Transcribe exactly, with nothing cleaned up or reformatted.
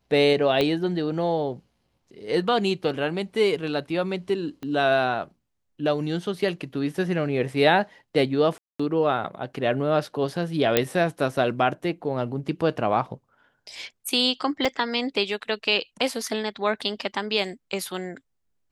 pero ahí es donde uno es bonito, realmente, relativamente l- la, la unión social que tuviste en la universidad te ayuda a futuro a, a crear nuevas cosas y a veces hasta salvarte con algún tipo de trabajo. Sí, completamente. Yo creo que eso es el networking, que también es un